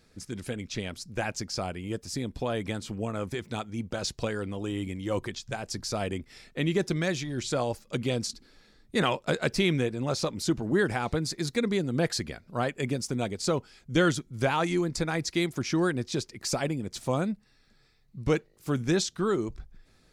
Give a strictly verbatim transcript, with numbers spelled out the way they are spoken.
It's the defending champs. That's exciting. You get to see him play against one of, if not the best player in the league, and Jokic. That's exciting. And you get to measure yourself against, you know, a, a team that, unless something super weird happens, is going to be in the mix again, right, against the Nuggets. So there's value in tonight's game for sure, and it's just exciting and it's fun. But for this group,